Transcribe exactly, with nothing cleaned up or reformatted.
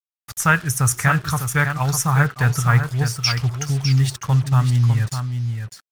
Derzeit ist das Kernkraftwerk außerhalb der drei Großstrukturen nicht kontaminiert.